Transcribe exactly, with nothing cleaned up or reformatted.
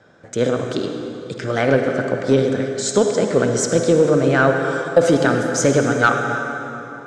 Oké, okay, ik wil eigenlijk dat dat kopieergedrag stopt. Ik wil een gesprek hebben over met jou. Of je kan zeggen van ja,